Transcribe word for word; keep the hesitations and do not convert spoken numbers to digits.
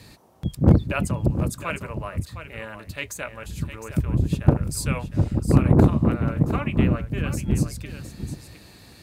That's a that's quite that's a bit of light, and light. it takes that and much to really fill in the shadows. So on a, on a cloudy day like this, this is good.